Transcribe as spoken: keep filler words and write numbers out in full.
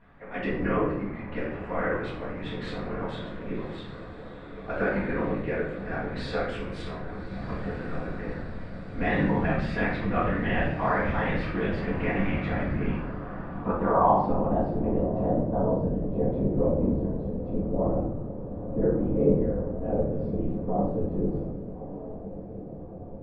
I didn't know that you could get the virus by using someone else's needles. I thought you could only get it from having sex with someone, with another man. Men who have sex with other men are at highest risk of getting H I V. But there are also an estimated ten thousand injection drug users in Tijuana. Their behavior out of the city's prostitutes